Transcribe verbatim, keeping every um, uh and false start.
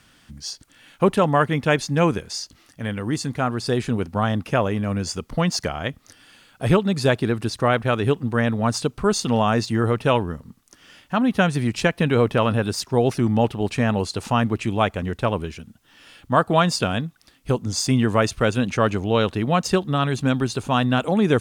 Hotel marketing types know this, and in a recent conversation with Brian Kelly, known as the Points Guy, a Hilton executive described how the Hilton brand wants to personalize your hotel room. How many times have you checked into a hotel and had to scroll through multiple channels to find what you like on your television? Mark Weinstein, Hilton's Senior Vice President in charge of loyalty, wants Hilton Honors members to find not only their